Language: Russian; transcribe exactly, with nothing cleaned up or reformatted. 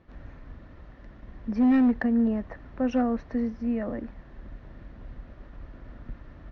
динамика нет пожалуйста сделай